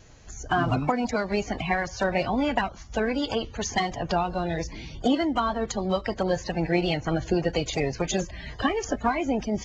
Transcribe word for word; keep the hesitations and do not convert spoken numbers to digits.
Um, mm-hmm. According to a recent Harris survey, only about thirty-eight percent of dog owners even bother to look at the list of ingredients on the food that they choose, which is kind of surprising considering